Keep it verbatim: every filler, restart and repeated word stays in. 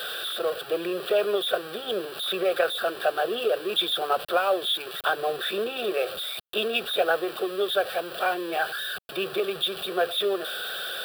dell'inferno Salvini, si reca a Santa Maria, lì ci sono applausi a non finire, inizia la vergognosa campagna di delegittimazione